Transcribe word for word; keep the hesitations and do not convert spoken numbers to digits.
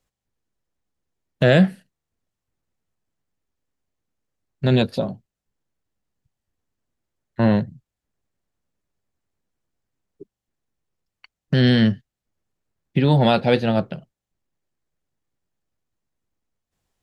え何やってたの？うん。うん。昼ご飯まだ食べてなかったの？